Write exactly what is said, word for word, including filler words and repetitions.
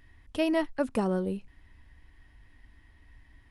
Cana of Galilee.